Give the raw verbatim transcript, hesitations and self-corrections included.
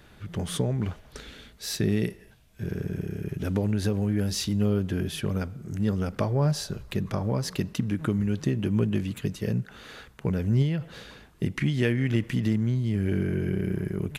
Tout ensemble, c'est euh, d'abord nous avons eu un synode sur l'avenir de la paroisse, quelle paroisse, quel type de communauté, de mode de vie chrétienne pour l'avenir. Et puis il y a eu l'épidémie euh,